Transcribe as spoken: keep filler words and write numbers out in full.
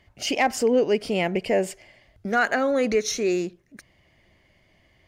She absolutely can, because not only did she